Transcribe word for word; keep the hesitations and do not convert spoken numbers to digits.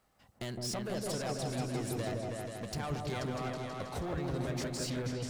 And something that stood out to me is that Metallic Gamrot, according to the metrics here,